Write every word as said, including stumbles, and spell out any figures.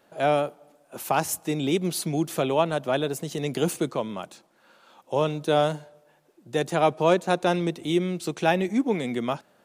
er fast den Lebensmut verloren hat, weil er das nicht in den Griff bekommen hat. Und äh, der Therapeut hat dann mit ihm so kleine Übungen gemacht.